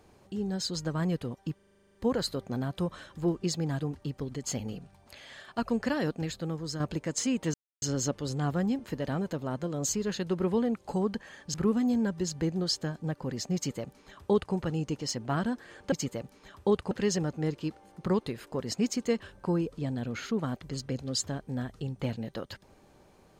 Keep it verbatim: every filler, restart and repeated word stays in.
и на создавањето и порастот на НАТО во изминатум и пол децении. А кон крајот нешто ново за апликациите за запознавање, федералната влада лансираше доброволен код за збрување на безбедноста на корисниците. Од компаниите ќе се бара да од преземат мерки против корисниците кои ја нарушуваат безбедноста на интернетот.